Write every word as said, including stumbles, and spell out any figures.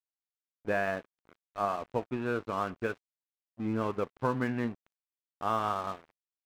that uh, focuses on just, you know, the permanent uh,